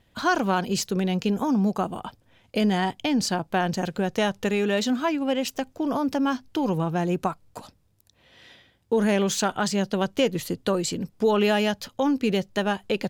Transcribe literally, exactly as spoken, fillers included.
Harvaan istuminenkin on mukavaa. Enää en saa päänsärkyä teatteriyleisön hajuvedestä, kun on tämä turvavälipakko. Urheilussa asiat ovat tietysti toisin. Puoliajat on pidettävä eikä